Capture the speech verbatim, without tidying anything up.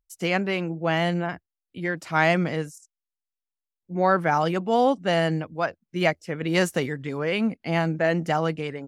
understanding when your time is more valuable than what the activity is that you're doing, and then delegating